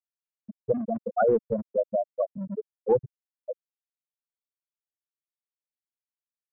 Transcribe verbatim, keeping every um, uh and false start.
So eine ganze Reihe von Sachen mit